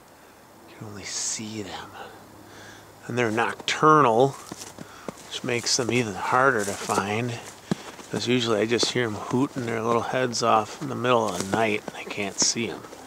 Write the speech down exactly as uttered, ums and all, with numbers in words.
You can only see them. And they're nocturnal, which makes them even harder to find. Because usually I just hear them hooting their little heads off in the middle of the night and I can't see them.